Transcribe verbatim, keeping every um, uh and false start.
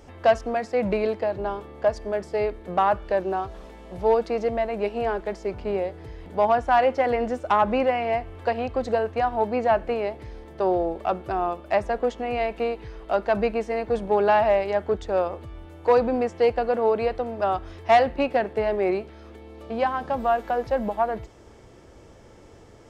Customer से deal करना, customer से बात करना, वो चीज़ें मैंने यहीं आकर सीखी है। बहुत सारे चैलेंजेस आ भी रहे हैं, कहीं कुछ गलतियां हो भी जाती हैं, तो अब आ, ऐसा कुछ नहीं है कि आ, कभी किसी ने कुछ बोला है या कुछ आ, कोई भी मिस्टेक अगर हो रही है तो आ, हेल्प ही करते हैं मेरी। यहाँ का वर्क कल्चर बहुत अच्छा